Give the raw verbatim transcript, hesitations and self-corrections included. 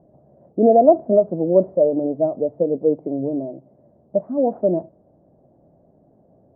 You know, there are lots and lots of award ceremonies out there celebrating women, but how often are